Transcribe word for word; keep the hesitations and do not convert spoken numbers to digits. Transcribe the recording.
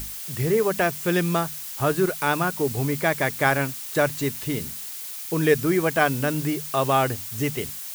धेरैवटा फिल्ममा हजुरआमाको भूमिकाका कारण चर्चित थिइन्। उनले दुईवटा नन्दी अवार्ड जितिन्।